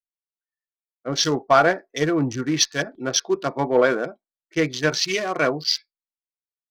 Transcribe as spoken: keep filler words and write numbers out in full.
El seu pare era un jurista nascut a Poboleda que exercia a Reus.